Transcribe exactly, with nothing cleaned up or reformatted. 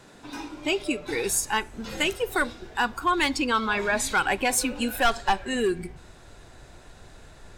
Thank you, Bruce. I, thank you for uh, commenting on my restaurant. I guess you, you felt a hoog.